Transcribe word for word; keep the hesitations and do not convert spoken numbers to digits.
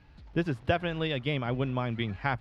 This is definitely a game I wouldn't mind being half